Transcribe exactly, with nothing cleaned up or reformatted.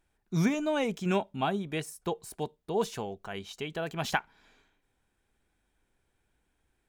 上野駅のマイベストスポットを紹介していただきました。